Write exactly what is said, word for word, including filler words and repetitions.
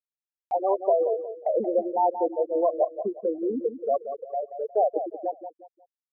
And also, in the imagine what people need in the job, because